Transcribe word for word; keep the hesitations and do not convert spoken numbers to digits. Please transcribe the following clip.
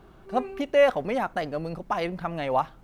ถ้าพี่เต้เขาไม่อยากแต่งกับมึงเขาไปมึงทำไงวะ